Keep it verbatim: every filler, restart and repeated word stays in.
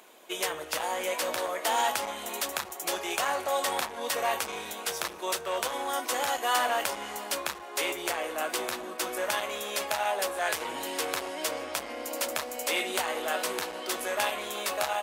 Llama chaya que bordachi, mudigal todo un putrachi, sun corto lo am chagarachi. Baby I love you, tutrani kalazagi. Baby I love you, tutrani.